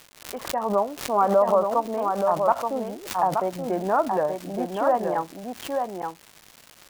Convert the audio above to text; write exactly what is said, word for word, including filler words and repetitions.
Escardons sont alors formés à Varsovie avec des nobles lituaniens.